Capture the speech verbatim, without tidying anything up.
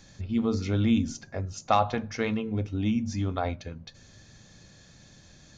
He was released and started training with Leeds United.